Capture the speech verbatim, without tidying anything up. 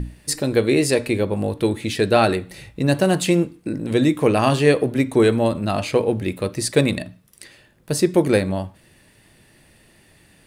Iskanga vezja, ki ga bomo v to v hiše dali. In na ta način veliko lažje oblikujemo našo obliko tiskanine. Pa si poglejmo.